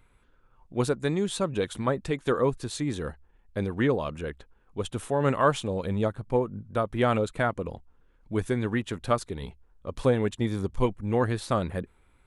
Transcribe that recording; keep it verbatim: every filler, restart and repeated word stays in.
was that the new subjects might take their oath to Caesar, and the real object was to form an arsenal in Jacopo d'Appiano's capital, within the reach of Tuscany, a plan which neither the Pope nor his son had